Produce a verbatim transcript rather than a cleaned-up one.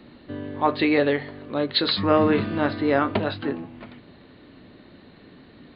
all together. Like just slowly, that's the out, that's the